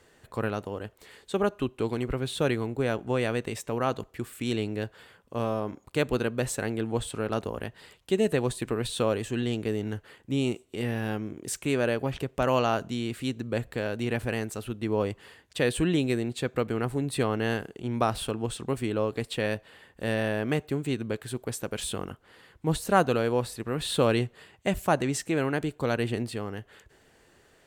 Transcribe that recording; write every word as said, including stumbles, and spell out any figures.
correlatore, soprattutto con i professori con cui voi avete instaurato più feeling, uh, che potrebbe essere anche il vostro relatore. Chiedete ai vostri professori su LinkedIn di eh, scrivere qualche parola di feedback, di referenza su di voi. Cioè su LinkedIn c'è proprio una funzione in basso al vostro profilo che c'è eh, metti un feedback su questa persona, mostratelo ai vostri professori e fatevi scrivere una piccola recensione.